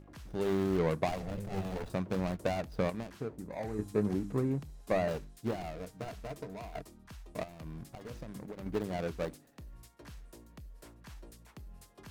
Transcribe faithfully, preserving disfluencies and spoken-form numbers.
monthly or bilingual or something like that. So I'm not sure if you've always been weekly, but yeah, that, that that's a lot. Um, I guess I'm, what I'm getting at is like